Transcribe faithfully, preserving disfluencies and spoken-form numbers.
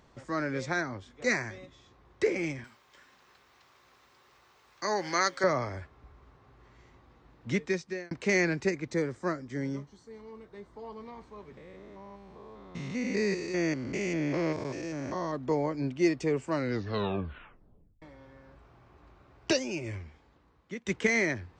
in front of this house. God damn. Oh my God. Get this damn can and take it to the front, Junior. Don't you see them on it? They falling off of it. Yeah, man. Hardboard and get it to the front of this house. Damn. Get the can.